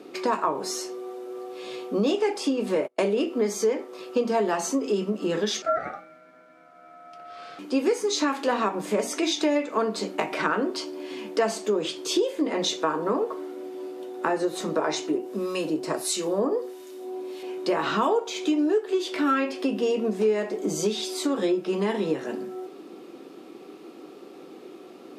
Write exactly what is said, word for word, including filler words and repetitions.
da aus. Negative Erlebnisse hinterlassen eben ihre Spuren. Die Wissenschaftler haben festgestellt und erkannt, dass durch Tiefenentspannung, also zum Beispiel Meditation, der Haut die Möglichkeit gegeben wird, sich zu regenerieren.